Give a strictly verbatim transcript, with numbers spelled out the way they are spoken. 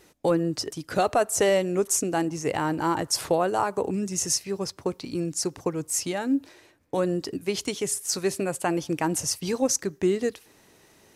Und die Körperzellen nutzen dann diese R N A als Vorlage, um dieses Virusprotein zu produzieren. Und wichtig ist zu wissen, dass da nicht ein ganzes Virus gebildet wird.